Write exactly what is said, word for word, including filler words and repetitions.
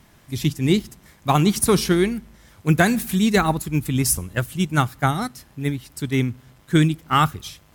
Geschichte nicht, war nicht so schön. Und dann flieht er aber zu den Philistern. Er flieht nach Gath, nämlich zu dem König Achish.